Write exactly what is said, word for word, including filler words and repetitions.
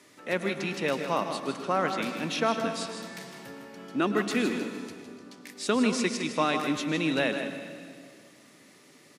Every detail pops with clarity and sharpness. Number two. Sony sixty-five inch Mini L E D.